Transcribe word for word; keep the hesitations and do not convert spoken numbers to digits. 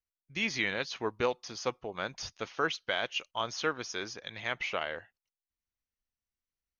These units were built to supplement the first batch on services in Hampshire.